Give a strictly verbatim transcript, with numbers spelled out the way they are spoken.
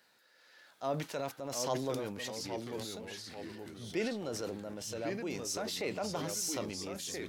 Ama bir taraftan da sallamıyormuş gibi sallamıyormuş. Benim nazarımda mesela benim bu insan şeyden daha samimiyetsiz bir